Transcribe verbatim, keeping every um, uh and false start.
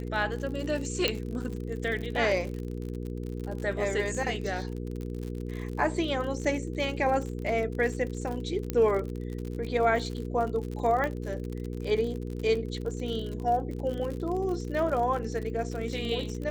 espada também deve ser uma eternidade. É. Até você é desligar. Assim, eu não sei se tem aquela é, percepção de dor. Porque eu acho que quando corta, ele, ele tipo assim, rompe com muitos neurônios, ligações Sim. de muitos